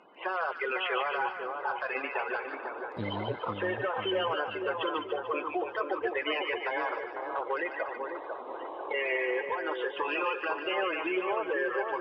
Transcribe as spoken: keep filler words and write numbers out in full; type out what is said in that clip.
nada que lo llevara a Arenita Blanca. Entonces eso hacía una situación un poco injusta porque tenía que pagar los boletos. Eh, bueno, se subió el planteo y vimos de